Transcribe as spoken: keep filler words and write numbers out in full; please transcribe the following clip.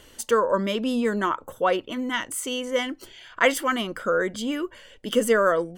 or maybe you're not quite in that season, I just want to encourage you because there are